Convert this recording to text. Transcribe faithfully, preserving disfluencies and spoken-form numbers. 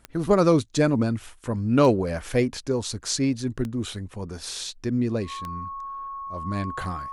He was one of those gentlemen from nowhere fate still succeeds in producing for the stimulation of mankind.